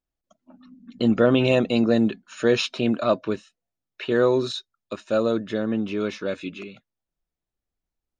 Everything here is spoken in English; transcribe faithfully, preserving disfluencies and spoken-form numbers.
In Birmingham, England, Frisch teamed up with Peierls, a fellow German Jewish refugee.